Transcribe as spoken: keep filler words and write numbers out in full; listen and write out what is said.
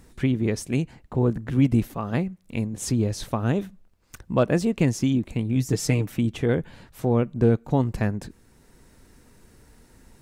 previously called Gridify in C S five. But as you can see, you can use the same feature for the content